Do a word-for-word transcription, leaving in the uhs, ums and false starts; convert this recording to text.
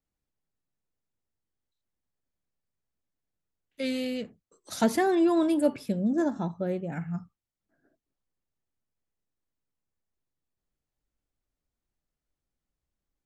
诶，好像用那个瓶子的好喝一点儿哈。